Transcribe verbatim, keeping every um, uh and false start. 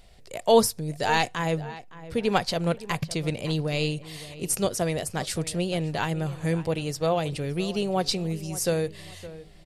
all smooth. I, I pretty much am not active in any way. It's not something that's natural to me, and I'm a homebody as well. I enjoy reading, watching movies, so